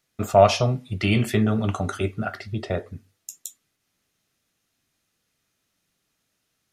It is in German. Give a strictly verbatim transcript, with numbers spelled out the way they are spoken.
Forschung, Ideenfindung und konkreten Aktivitäten.